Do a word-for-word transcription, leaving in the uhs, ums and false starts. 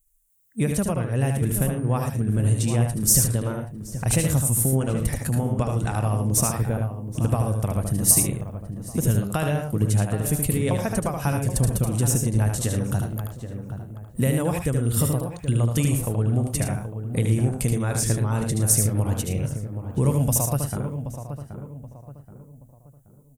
يعتبر العلاج بالفن واحد من المنهجيات المستخدمة عشان يخففون أو يتحكمون ببعض الأعراض المصاحبة لبعض الاضطرابات النفسية مثل القلق والإجهاد الفكري أو حتى بعض حالات التوتر الجسدي الناتجة عن القلق. لأن واحدة من الخطط اللطيفة والممتعة اللي ممكن يمارسها المعالج النفسي مع المراجعين ورغم بساطتها